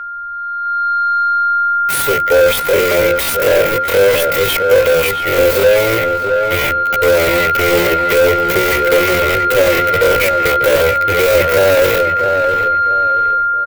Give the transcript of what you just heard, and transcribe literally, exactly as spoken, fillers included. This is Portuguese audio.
Se gosta de gostar, costas para as visões. Quando eu fico, não tem para explicar.